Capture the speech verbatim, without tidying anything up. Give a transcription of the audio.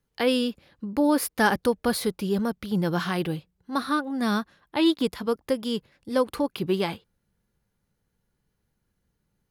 ꯑꯩ ꯕꯣꯁꯇ ꯑꯇꯣꯞꯄ ꯁꯨꯇꯤ ꯑꯃ ꯄꯤꯅꯕ ꯍꯥꯏꯔꯣꯏ꯫ ꯃꯍꯥꯛꯅ ꯑꯩꯒꯤ ꯊꯕꯛꯇꯒꯤ ꯂꯧꯊꯣꯛꯈꯤꯕ ꯌꯥꯏ꯫